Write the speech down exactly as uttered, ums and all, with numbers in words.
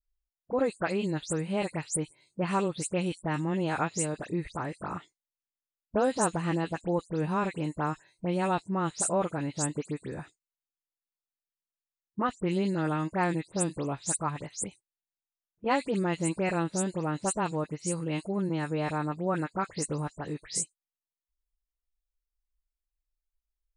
Kurikka innostui herkästi ja halusi kehittää monia asioita yhtä aikaa. Toisaalta häneltä puuttui harkintaa ja jalat maassa organisointikykyä. Matti Linnoila on käynyt Sointulassa kahdesti. Jälkimmäisen kerran Sointulan satavuotisjuhlien kunniavieraana vuonna kaksituhattayksi.